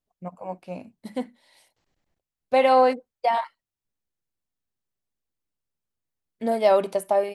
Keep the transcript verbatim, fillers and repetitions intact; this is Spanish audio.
¿no? Como que, pero ya, no, ya ahorita está